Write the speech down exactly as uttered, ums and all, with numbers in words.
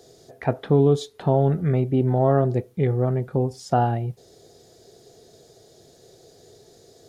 Catullus' tone may be more on the ironical side.